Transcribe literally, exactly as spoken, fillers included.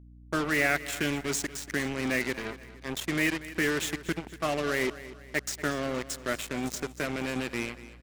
Her reaction was extremely negative, and she made it clear she couldn't tolerate external expressions of femininity